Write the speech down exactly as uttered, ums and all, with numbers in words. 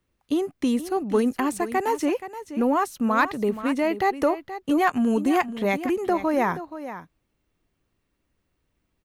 ᱤᱧ ᱛᱤᱥᱦᱚᱸ ᱵᱟᱹᱧ ᱟᱸᱥ ᱟᱠᱟᱱᱟ ᱡᱮ ᱱᱚᱶᱟ ᱥᱢᱟᱨᱴ ᱨᱮᱯᱷᱨᱤᱡᱟᱨᱮᱴᱚᱨ ᱫᱚ ᱤᱧᱟᱹᱜ ᱢᱩᱫᱤᱭᱟᱜ ᱴᱨᱮᱠ ᱨᱮᱧ ᱫᱚᱦᱚᱭᱟ ᱾